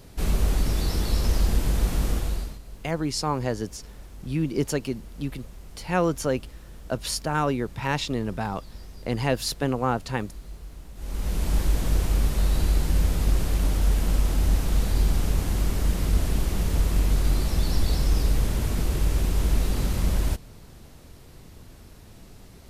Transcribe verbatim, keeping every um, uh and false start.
Every song has its, you. It's like, it, you can tell it's like a style you're passionate about and have spent a lot of time.